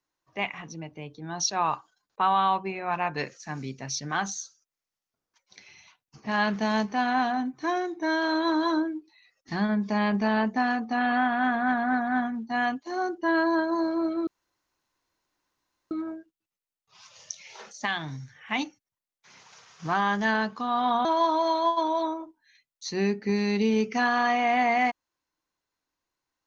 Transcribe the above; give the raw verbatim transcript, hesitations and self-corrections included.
で始めていきましょう。Power of Your Love 賛美いたします。タンタンタンタンタンタンタンタンタンタンタンタンタンさん、はい。我が子を作り変え